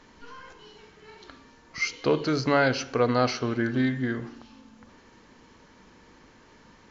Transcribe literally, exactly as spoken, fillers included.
что ты знаешь про нашу религию